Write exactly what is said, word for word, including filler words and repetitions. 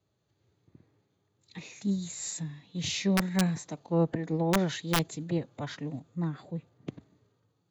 Алиса, еще раз такое предложишь, я тебе пошлю нахуй.